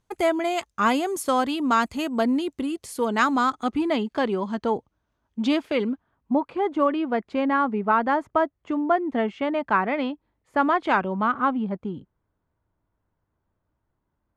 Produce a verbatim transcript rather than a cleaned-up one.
તેમણે 'આઈ am sorry માથે બન્ની પ્રીત્સોના'માં અભિનય કર્યો હતો, જે ફિલ્મ મુખ્ય જોડી વચ્ચેના વિવાદાસ્પદ ચુંબન દૃશ્યને કારણે સમાચારોમાં આવી હતી.